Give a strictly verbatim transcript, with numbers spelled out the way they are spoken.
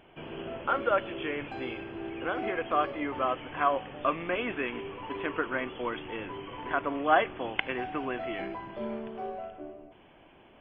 I'm Doctor James Dean, and I'm here to talk to you about how amazing the temperate rainforest is, and how delightful it is to live here.